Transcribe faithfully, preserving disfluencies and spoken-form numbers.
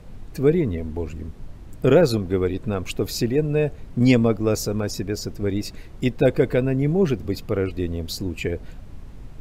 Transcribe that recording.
творением Божьим. Разум говорит нам, что Вселенная не могла сама себя сотворить, и так как она не может быть порождением случая,